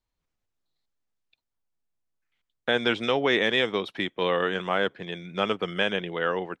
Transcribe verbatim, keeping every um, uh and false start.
And there's no way any of those people are, in my opinion, none of the men anywhere over